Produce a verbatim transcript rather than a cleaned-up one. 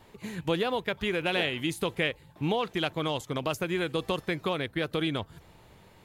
Vogliamo capire da lei, visto che molti la conoscono, basta dire dottor Tencone qui a Torino,